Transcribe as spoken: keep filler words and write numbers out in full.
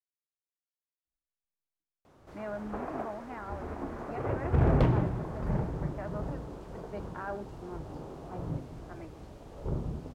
Meu, é muito bom, real. E a primeira coisa que eu falo, porque as outras, a última, mais especificamente,